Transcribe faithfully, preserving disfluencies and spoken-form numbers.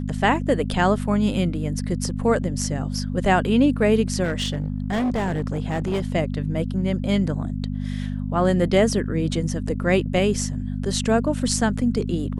The fact that the California Indians could support themselves without any great exertion undoubtedly had the effect of making them indolent, while in the desert regions of the Great Basin, the struggle for something to eat